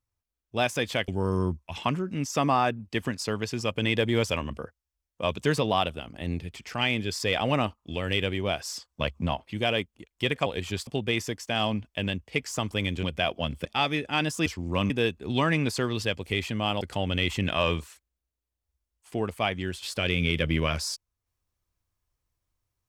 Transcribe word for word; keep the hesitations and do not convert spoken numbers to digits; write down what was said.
last I checked, we're a hundred and some odd different services up in A W S. I don't remember, uh, but there's a lot of them. And to, to try and just say, I want to learn A W S, like, no, you got to get a couple, it's just a couple basics down and then pick something and do with that one thing. Obviously, honestly, it's run the learning the serverless application model, the culmination of four to five years of studying A W S.